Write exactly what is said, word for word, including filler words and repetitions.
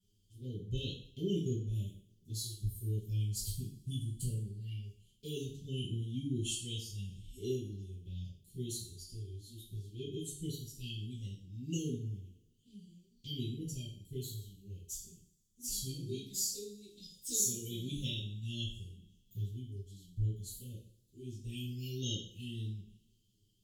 a little bit, other than that, this is before things even turned around. There was a point where you were stressing out heavily about Christmas too. It's just because it was Christmas time and we had no money. Mm-hmm. I mean, we're talking Christmas was what? Two weeks? Two weeks. So we had nothing because we were just broke as fuck. We was down on our luck. And